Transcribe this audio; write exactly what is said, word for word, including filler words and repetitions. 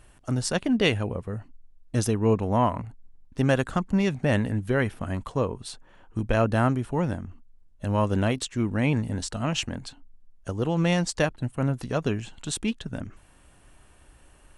On the second day, however, as they rode along, they met a company of men in very fine clothes, who bowed down before them. And while the knights drew rein in astonishment, a little man stepped in front of the others to speak to them.